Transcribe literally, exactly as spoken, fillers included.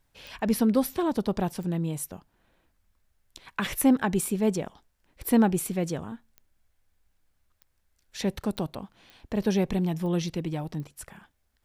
Aby som dostala toto pracovné miesto. A chcem, aby si vedel. Chcem, aby si vedela. Všetko toto, pretože je pre mňa dôležité byť autentická.